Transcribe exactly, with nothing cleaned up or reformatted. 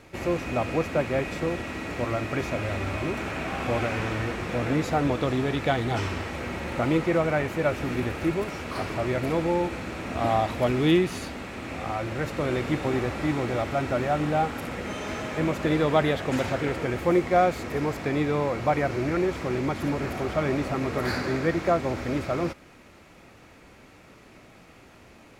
Esto es la apuesta que ha hecho por la empresa de Alma, ¿no? por, eh, por Nissan Motor Ibérica en Alma. También quiero agradecer a sus directivos, a Javier Novo, a Juan Luis, al resto del equipo directivo de la planta de Ávila. Hemos tenido varias conversaciones telefónicas, hemos tenido varias reuniones con el máximo responsable de Nissan Motor Ibérica, con Genís Alonso.